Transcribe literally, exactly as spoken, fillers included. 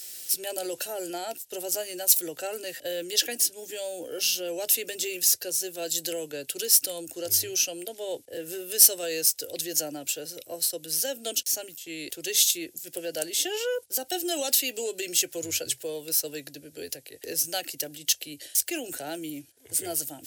zmiana lokalna, wprowadzanie nazw lokalnych. Mieszkańcy mówią, że łatwiej będzie im wskazywać drogę turystom, kuracjuszom, no bo Wysowa jest odwiedzana przez osoby z zewnątrz. Sami ci turyści wypowiadali się, że zapewne łatwiej byłoby im się poruszać po Wysowej, gdyby były takie znaki, tabliczki z kierunkami, z nazwami.